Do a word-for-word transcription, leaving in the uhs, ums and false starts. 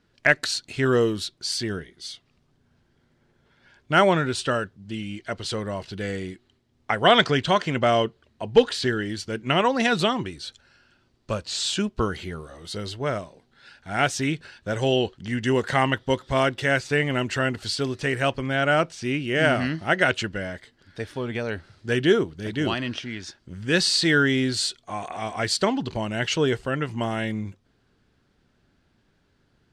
X-Heroes series. Now I wanted to start the episode off today, ironically, talking about a book series that not only has zombies, but superheroes as well. I ah, see, that whole you do a comic book podcast thing, and I'm trying to facilitate helping that out. See, yeah, mm-hmm. I got your back. They flow together. They do, they like do. Wine and cheese. This series, uh, I stumbled upon, actually, a friend of mine